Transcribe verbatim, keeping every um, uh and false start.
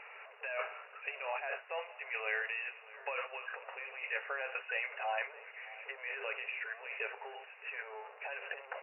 that, you know, had some similarities, but was completely different at the same time. It made it, like, extremely difficult to kind of